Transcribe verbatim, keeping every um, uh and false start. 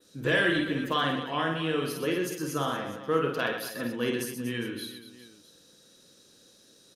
There you can find Arneo's latest design, prototypes, and latest news.